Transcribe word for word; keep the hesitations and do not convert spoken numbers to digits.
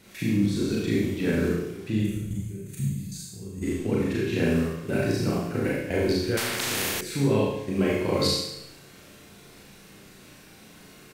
fuse as Attorney General, pay for legal fees for the Auditor General. That is not correct. I was very throughout in my course